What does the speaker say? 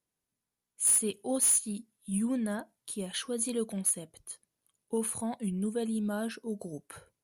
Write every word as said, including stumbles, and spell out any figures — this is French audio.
C'est aussi Yuna qui a choisi le concept, offrant une nouvelle image au groupe.